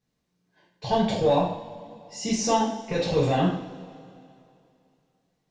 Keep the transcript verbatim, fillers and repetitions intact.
trente-trois, six cent quatre-vingts.